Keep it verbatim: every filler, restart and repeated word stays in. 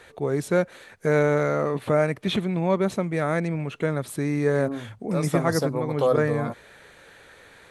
كويسة. آه، فنكتشف ان هو مثلا بيعاني من مشكلة نفسية، امم وان في اصلا حاجة في مسبب دماغه مش وطارد باينة. اه.